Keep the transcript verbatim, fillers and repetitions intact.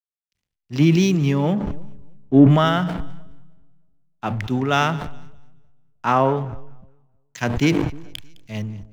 Lily Neo, Umar Abdullah Al Khatib, and